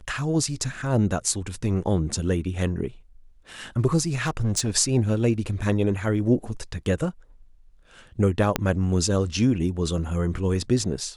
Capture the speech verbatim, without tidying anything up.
how was he to hand that sort of thing on to Lady Henry? And because he happened to have seen her lady companion and Harry Warkworth together? No doubt Mademoiselle Julie was on her employer's business.